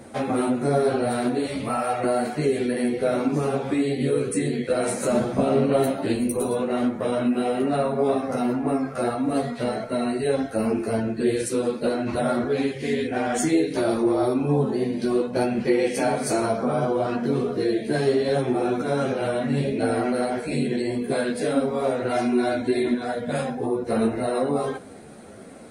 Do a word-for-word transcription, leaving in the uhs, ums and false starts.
มังคลานิบาราติเลกัมมาปิโยจิตตัสสะพละติงโกรัมปนาลาวะกัมมังกัมมัตตะตายะกังกันเตโสตันตาเวทินาสิตาวามุนินตุตันเตชัสสะภาวันตุเตตยะมังคลานินาราคิลิงกัจจวารังอตินาตปุตังทาวะ